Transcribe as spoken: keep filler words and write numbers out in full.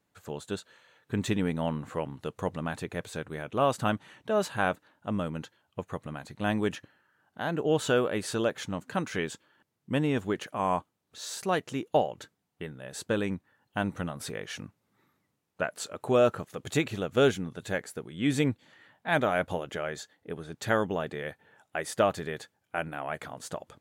Faustus, continuing on from the problematic episode we had last time, does have a moment of problematic language, and also a selection of countries, many of which are slightly odd in their spelling and pronunciation. That's a quirk of the particular version of the text that we're using, and I apologise, it was a terrible idea. I started it, and now I can't stop.